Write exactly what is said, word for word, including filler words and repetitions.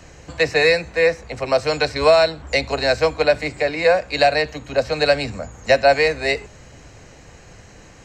Antecedentes, información residual, en coordinación con la Fiscalía y la reestructuración de la misma, y a través de